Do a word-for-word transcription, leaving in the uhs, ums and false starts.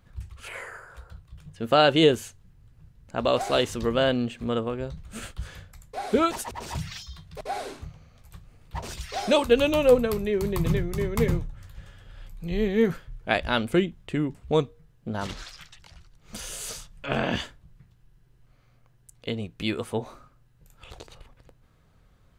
It's been five years. How about a slice of revenge, motherfucker? No, no, no, no, no, no, no, no, no, no, no, no. No. Alright, I'm three, two, one, and I'm. Uh, ain't he beautiful?